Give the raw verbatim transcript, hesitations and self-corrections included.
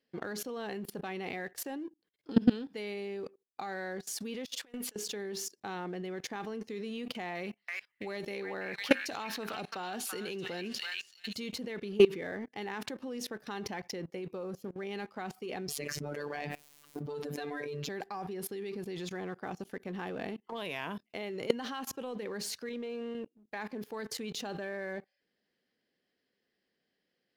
Ursula and Sabina Eriksson. Mm-hmm. They are Swedish twin sisters, um, and they were traveling through the U K, where they were kicked off of a bus in England due to their behavior. And after police were contacted, they both ran across the M six motorway. Both of them were injured, obviously, because they just ran across a freaking highway. Well, yeah. And in the hospital, they were screaming back and forth to each other.